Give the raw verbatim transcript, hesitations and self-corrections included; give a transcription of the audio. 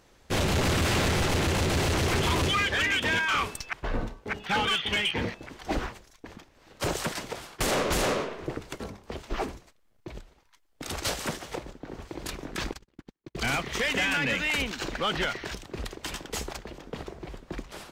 Enemy down! Target taken. Outstanding. Changing magazine. Roger.